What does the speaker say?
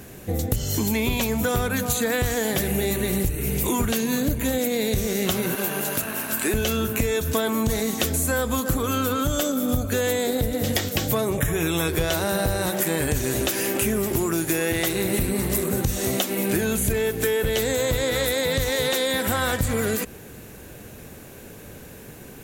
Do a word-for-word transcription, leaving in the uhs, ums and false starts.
नींद और चैन मेरे उड़ गए, दिल के पन्ने सब खुल गए, पंख लगा कर क्यों उड़ गए, दिल से तेरे हाथ जुड़